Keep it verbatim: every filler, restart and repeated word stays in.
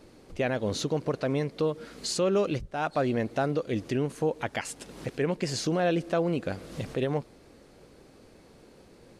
Cristiana, con su comportamiento, solo le está pavimentando el triunfo a Kast. Esperemos que se sume a la lista única. Esperemos